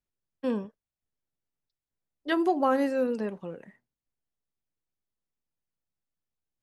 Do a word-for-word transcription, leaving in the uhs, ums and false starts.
응. 연봉 많이 주는 데로 갈래.